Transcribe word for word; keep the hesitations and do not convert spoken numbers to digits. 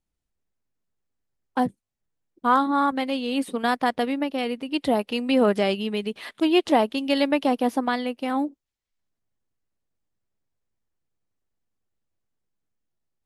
अ- हाँ हाँ, मैंने यही सुना था, तभी मैं कह रही थी कि ट्रैकिंग भी हो जाएगी मेरी। तो ये ट्रैकिंग के लिए मैं क्या क्या सामान लेके आऊं?